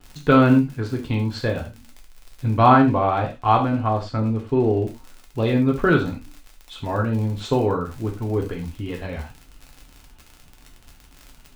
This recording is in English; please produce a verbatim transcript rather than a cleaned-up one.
done as the king said, and by and by Aben Hassan the fool lay in the prison, smarting and sore with the whipping he had had.